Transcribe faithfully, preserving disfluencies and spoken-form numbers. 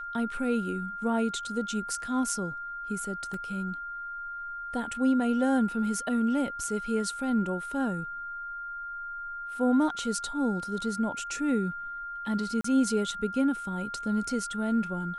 "I pray you, ride to the Duke's castle," he said to the king, "that we may learn from his own lips if he is friend or foe. For much is told that is not true, and it is easier to begin a fight than it is to end one."